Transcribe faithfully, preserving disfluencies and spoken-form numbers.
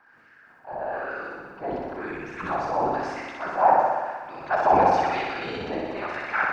euh, quelques financements de ces trois axes. Donc la formation hybride et en fait